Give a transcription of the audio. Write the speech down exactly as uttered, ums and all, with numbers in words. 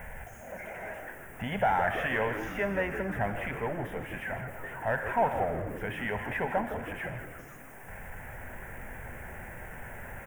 底把是由纤维增强聚合物所制成，而套筒则是由不锈钢所制成。